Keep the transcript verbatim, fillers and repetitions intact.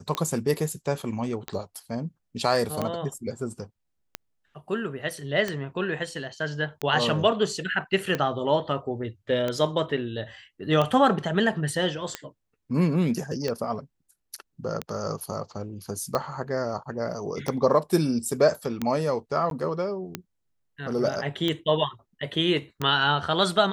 طاقه سلبيه كده سبتها في الميه وطلعت، فاهم؟ مش عارف، انا اه بحس الاحساس ده. كله بيحس، لازم يعني كله يحس الاحساس ده، وعشان اه. برضو السباحه بتفرد عضلاتك وبتظبط ال... يعتبر بتعمل لك مساج اصلا. امم دي حقيقه فعلا. ب... ب... ف... ف... فالسباحه حاجه حاجه انت جربت السباق في الميه وبتاع والجو ده و... ولا لا؟ اكيد طبعا، اكيد، ما خلاص بقى